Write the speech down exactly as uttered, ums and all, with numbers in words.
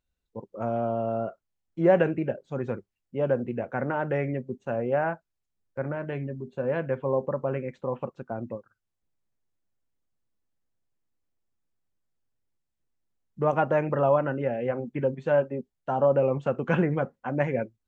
Uh, iya dan tidak, sorry sorry, iya dan tidak. Karena ada yang nyebut saya, karena ada yang nyebut saya developer paling ekstrovert sekantor. Dua kata yang berlawanan ya, yang tidak bisa ditaruh dalam satu kalimat, aneh kan?